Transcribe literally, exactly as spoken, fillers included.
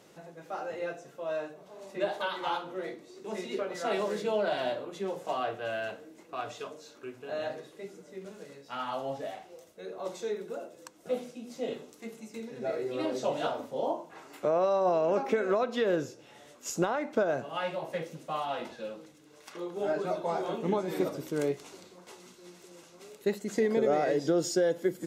The fact that he had to fire two twenty-round groups. What's two you, sorry, what was your uh, what was your five uh, five shots group? Uh, it was fifty-two millimeters. Ah, was it? I'll show you the book. Fifty-two. Fifty-two millimeters. You never told me that before. Oh, look at Rogers, sniper. Well, I got fifty-five, so. Well, what uh, was not quite. I might be fifty-three. Fifty-two millimeters. It does say fifty.